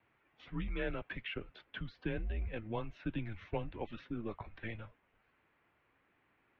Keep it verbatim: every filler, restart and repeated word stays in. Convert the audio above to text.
Three men are pictured, two standing and one sitting in front of a silver container.